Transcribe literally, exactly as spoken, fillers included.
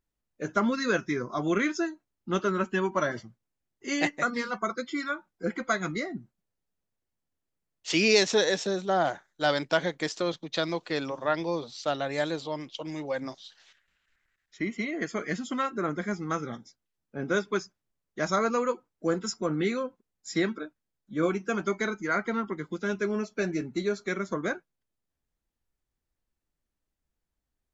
está muy divertido. Aburrirse, no tendrás tiempo para eso. Y también la parte chida es que pagan bien. Sí, esa, esa es la, la ventaja que he estado escuchando, que los rangos salariales son, son muy buenos. Sí, sí, eso, eso es una de las ventajas más grandes. Entonces, pues, ya sabes, Lauro, cuentas conmigo siempre. Yo ahorita me tengo que retirar, canal, porque justamente tengo unos pendientillos que resolver.